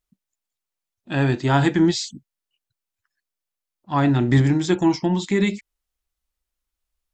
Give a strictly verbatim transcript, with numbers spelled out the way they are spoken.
Evet ya, hepimiz aynen birbirimizle konuşmamız gerek.